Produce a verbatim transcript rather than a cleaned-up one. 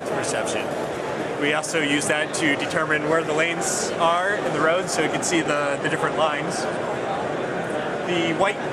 Perception. We also use that to determine where the lanes are in the road, so you can see the, the different lines. The white